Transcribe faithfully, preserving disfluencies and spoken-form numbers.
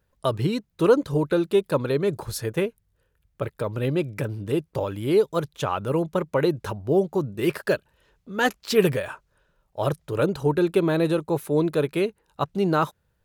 अभी तुरंत होटल के कमरे में घुसे थे, पर कमरे में गंदे तौलिए और चादरों पर पड़े धब्बों को देखकर मैं चिढ़ गया और तुरंत होटल के मैनेजर को फ़ोन करके अपनी नाखुशी